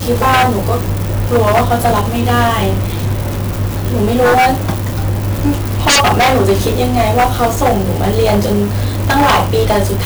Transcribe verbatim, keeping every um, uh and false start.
ที่บ้านหนูก็กลัวว่าเขาจะรับไม่ได้หนูไม่รู้ว่าพ่อกับแม่หนูจะคิดยังไงว่าเขาส่งหนูมาเรียนจนตั้งหลายปีแต่สุด